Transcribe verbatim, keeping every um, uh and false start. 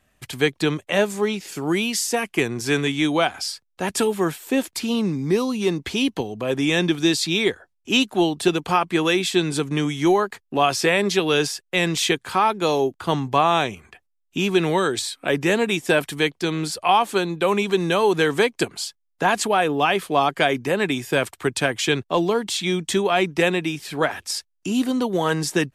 victim every three seconds in the U S. That's over fifteen million people by the end of this year, equal to the populations of New York, Los Angeles, and Chicago combined. Even worse, identity theft victims often don't even know they're victims. That's why LifeLock Identity Theft Protection alerts you to identity threats, even the ones that